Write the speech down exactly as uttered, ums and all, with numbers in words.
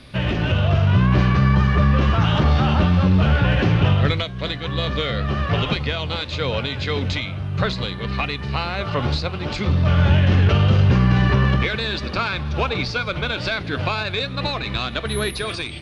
Turning up plenty good love there on the Big Al Night Show on H O T. Presley with Hot eight five from seventy-two. Here it is, the time twenty-seven minutes after five in the morning on W H O T.